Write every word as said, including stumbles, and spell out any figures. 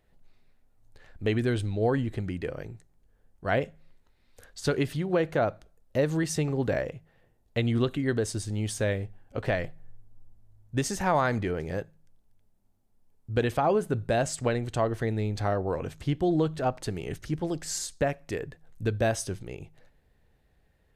Maybe there's more you can be doing, right? So if you wake up every single day and you look at your business and you say, okay, this is how I'm doing it. But if I was the best wedding photographer in the entire world, if people looked up to me, if people expected the best of me,